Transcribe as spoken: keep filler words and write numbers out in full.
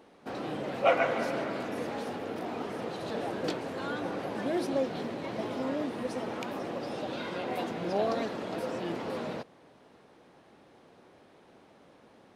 Here's Lake Canyon. Here's Lake North.